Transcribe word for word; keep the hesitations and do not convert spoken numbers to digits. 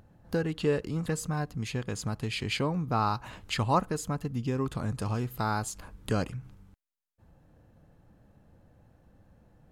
داره که این قسمت میشه قسمت ششم و چهار قسمت دیگه رو تا انتهای فصل داریم.